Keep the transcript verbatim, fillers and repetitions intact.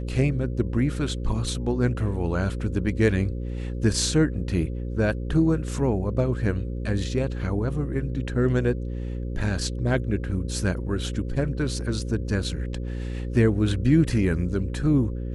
came at the briefest possible interval after the beginning, the certainty that to and fro about him, as yet however indeterminate, past magnitudes that were stupendous as the desert. There was beauty in them, too,